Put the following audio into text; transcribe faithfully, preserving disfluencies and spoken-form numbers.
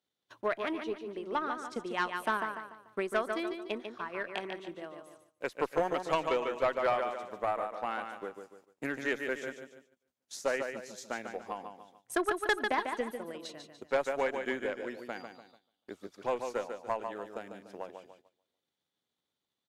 where energy can be lost to the outside, resulting in higher energy bills. As performance home builders, our job is to provide our clients with energy efficient, safe, and sustainable homes. So what's the best insulation? The best way to do that, we've found, is with closed cell polyurethane insulation.